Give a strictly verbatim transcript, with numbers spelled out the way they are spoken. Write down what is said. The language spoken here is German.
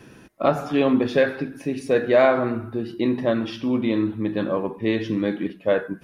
Astrium beschäftigt sich seit Jahren durch interne Studien mit den europäischen Möglichkeiten